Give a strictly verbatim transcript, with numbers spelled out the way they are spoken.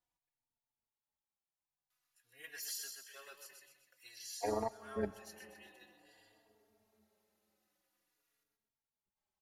Municipality is well distributed.